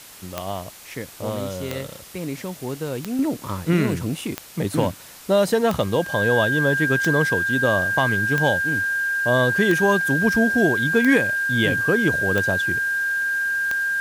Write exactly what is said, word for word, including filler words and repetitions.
的，是我们一些便利生活的应用啊，应用程序。没错。那现在很多朋友啊，因为这个智能手机的发明之后，嗯，呃，可以说足不出户一个月也可以活得下去。